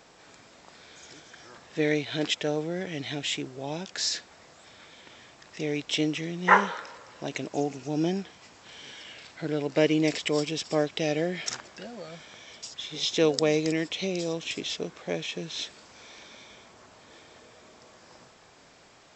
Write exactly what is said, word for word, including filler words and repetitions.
Very hunched over, and how she walks. Very gingerly, like an old woman. Her little buddy next door just barked at her. Bella. She's still wagging her tail. She's so precious.